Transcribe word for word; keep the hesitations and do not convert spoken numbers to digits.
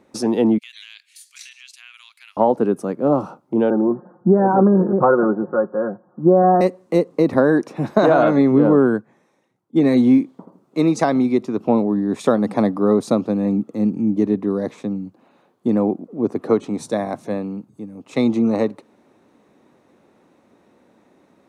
and, and you get that, but then just have it all kind of halted. It's like, oh, you know what I mean? Yeah, I mean, part it, of it was just right there. Yeah, it it, it hurt. Yeah, I mean, we yeah. were, you know, you anytime you get to the point where you're starting to kind of grow something and, and get a direction, you know, with the coaching staff and, you know, changing the head